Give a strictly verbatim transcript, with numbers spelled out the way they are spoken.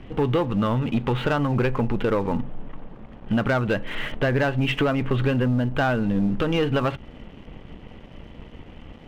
podobną i posraną grę komputerową. Naprawdę, ta gra zniszczyła mnie pod względem mentalnym. To nie jest dla was